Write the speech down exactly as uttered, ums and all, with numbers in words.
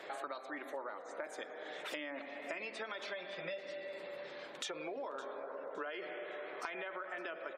for about three to four rounds. That's it. And anytime I try and commit to more, right, I never end up